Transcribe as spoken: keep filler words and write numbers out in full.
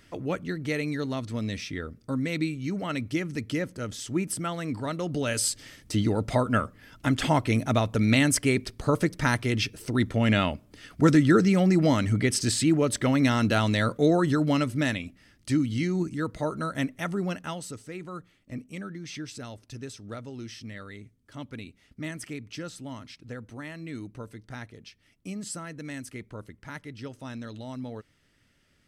what you're getting your loved one this year. Or maybe you want to give the gift of sweet-smelling Grundle bliss to your partner. I'm talking about the Manscaped Perfect Package three point oh. Whether you're the only one who gets to see what's going on down there or you're one of many, do you, your partner, and everyone else a favor and introduce yourself to this revolutionary company. Manscaped just launched their brand new Perfect Package. Inside the Manscaped Perfect Package, you'll find their lawnmower